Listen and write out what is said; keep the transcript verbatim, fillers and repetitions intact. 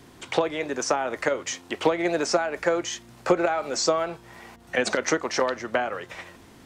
plug into the side of the coach. You plug it into the side of the coach, put it out in the sun, and it's going to trickle charge your battery.